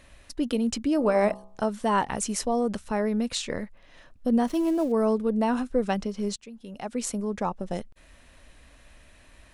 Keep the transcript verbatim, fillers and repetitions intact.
was beginning to be aware of that as he swallowed the fiery mixture, but nothing in the world would now have prevented his drinking every single drop of it.